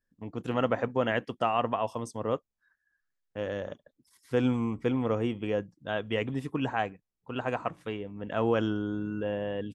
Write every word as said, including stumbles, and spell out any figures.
من كتر ما انا بحبه انا عدته بتاع اربع او خمس مرات. آه، فيلم فيلم رهيب بجد، آه، بيعجبني فيه كل حاجه، كل حاجه حرفيا، من اول آه،